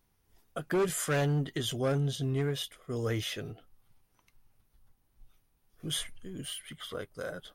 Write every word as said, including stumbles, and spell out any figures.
A good friend is one's nearest relation. Who, who speaks like that?